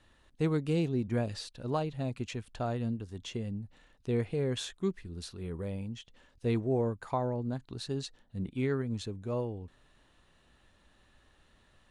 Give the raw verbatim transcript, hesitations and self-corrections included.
They were gaily dressed, a light handkerchief tied under the chin, their hair scrupulously arranged. They wore coral necklaces and earrings of gold.